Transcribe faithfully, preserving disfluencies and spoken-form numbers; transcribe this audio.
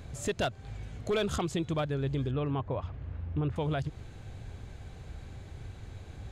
setaat ku leen xam sëñ Tuubaa dina la dimbali loolu maa ko wax man foofu laa ci